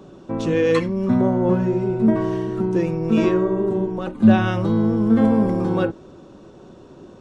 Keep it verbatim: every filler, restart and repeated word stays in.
trên môi, tình yêu mật đắng mật